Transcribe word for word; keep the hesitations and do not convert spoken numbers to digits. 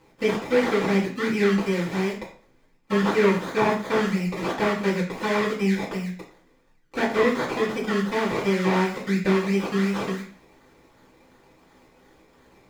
They triggered my studio in their head and feel strong survey to start by the power of instinct. That urge to take on top their lives and build imagination.